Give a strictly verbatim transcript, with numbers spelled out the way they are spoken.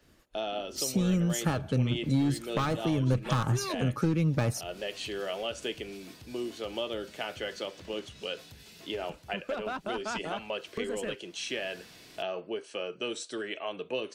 Uh, Scenes have been used widely in the past, tax, including by uh, next year, unless they can move some other contracts off the books. But you know, I, I don't really see how much payroll they can shed uh, with uh, those three on the books.